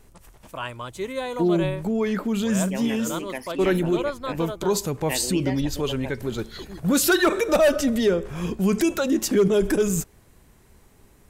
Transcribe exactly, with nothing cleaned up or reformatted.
Ого, их уже здесь. Скоро они будут просто повсюду, мы не сможем никак выжить. Санек, на тебе! Вот это они тебе наказали.